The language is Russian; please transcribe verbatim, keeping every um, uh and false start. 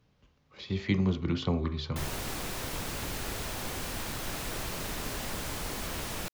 все фильмы с брюсом уиллисом